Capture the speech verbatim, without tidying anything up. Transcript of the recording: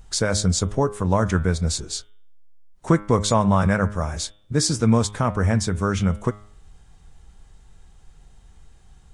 Access and support for larger businesses. QuickBooks Online Enterprise. This is the most comprehensive version of QuickBooks.